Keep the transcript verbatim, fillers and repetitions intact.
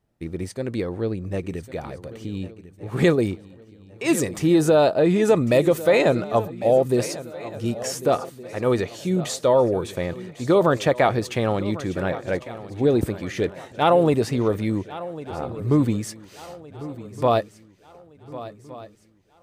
that he's going to be a really negative guy, but he really isn't. He is a he is a mega fan of all this geek stuff. I know he's a huge Star Wars fan. If you go over and check out his channel on YouTube, and I, and I really think you should. Not only does he review uh, movies, but